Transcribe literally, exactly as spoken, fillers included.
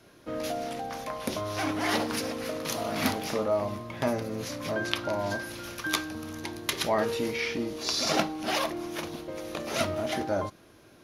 Put um, pens, nice cloth, warranty sheets. Actually, that's